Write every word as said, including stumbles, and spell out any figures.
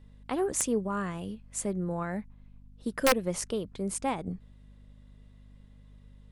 "I don't see why," said Moore. "He could have escaped instead."